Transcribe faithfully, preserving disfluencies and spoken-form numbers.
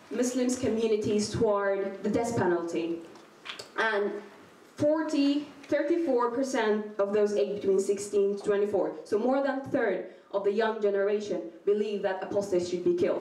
Muslims communities toward the death penalty. And forty, thirty-four percent of those aged between sixteen to twenty-four, so more than a third of the young generation, believe that apostates should be killed.